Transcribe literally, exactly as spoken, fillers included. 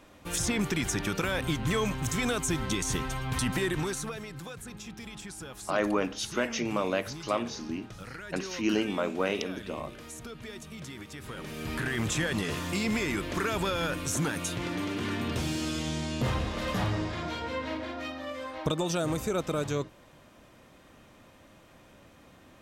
В семь тридцать утра и днем в двенадцать десять. Теперь мы с вами двадцать четыре часа в сутки. I went stretching my legs clumsily and feeling my way in the dark. сто пять и девять эф эм. Крымчане имеют право знать. Продолжаем эфир от радио